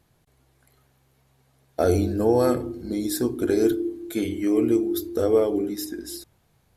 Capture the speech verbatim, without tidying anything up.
Ainhoa me hizo creer que yo le gustaba a Ulises.